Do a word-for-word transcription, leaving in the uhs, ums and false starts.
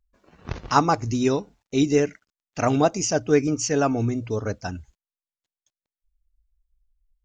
Amak dio Eider traumatizatu egin zela momentu horretan.